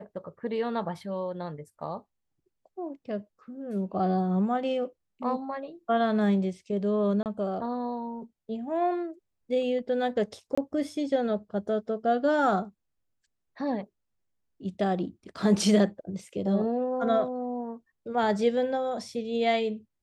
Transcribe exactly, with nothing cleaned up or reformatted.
客とか来るような場所なんですか？観客来るのかな、あまりよあんまりわからないんですけど、なんか、あ日本で言うと、なんか帰国子女の方とかがはい。いたりって感じだったんですけど、あの、まあ自分の知り合い